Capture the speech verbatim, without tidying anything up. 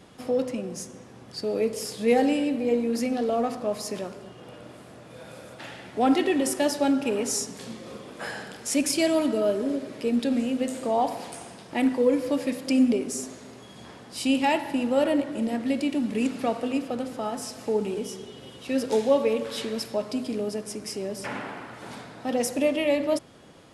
Four things. So it's really, we are using a lot of cough syrup. Wanted to discuss one case. Six-year-old girl came to me with cough and cold for fifteen days. She had fever and inability to breathe properly for the past four days. She was overweight. She was forty kilos at six years. Her respiratory rate was